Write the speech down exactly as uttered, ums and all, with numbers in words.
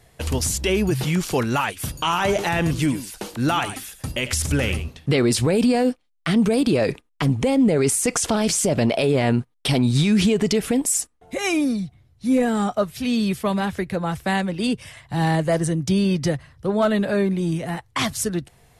that will stay with you for life. I Am Youth. Life explained. There is radio and radio, and then there is six fifty-seven A M. Can you hear the difference? Hey! Yeah, a plea from Africa, my family. Uh, that is indeed uh, the one and only uh, absolute